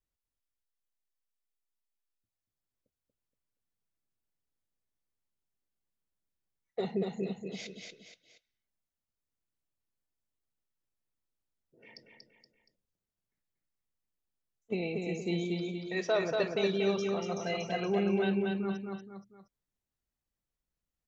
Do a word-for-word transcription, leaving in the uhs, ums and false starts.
Sí, sí, sí. Eso de meterse en líos con, no sé, algún,